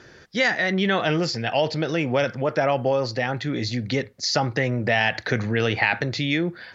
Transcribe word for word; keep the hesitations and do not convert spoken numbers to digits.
Yeah, and you know, and listen, ultimately what what that all boils down to is you get something that could really happen to you,